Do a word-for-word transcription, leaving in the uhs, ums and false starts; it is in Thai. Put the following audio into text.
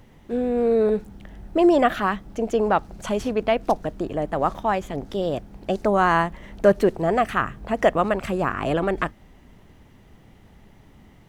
อืมไม่มีนะคะจริงๆแบบใช้ชีวิตได้ปกติเลยแต่ว่าคอยสังเกตไอ้ตัวตัวจุดนั้นนะคะถ้าเกิดว่ามันขยายแล้วมันอัก